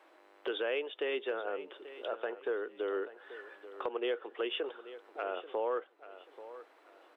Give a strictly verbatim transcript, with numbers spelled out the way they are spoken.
design stage, and I think they're they're coming near completion uh, for